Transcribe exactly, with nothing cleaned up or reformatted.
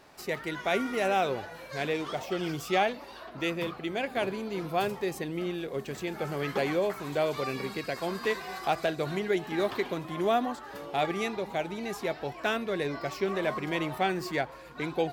Que el país le ha dado a la educación inicial desde el primer jardín de infantes en mil ochocientos noventa y dos, fundado por Enriqueta Comte, hasta el dos mil veintidós, que continuamos abriendo jardines y apostando a la educación de la primera infancia en conjunto.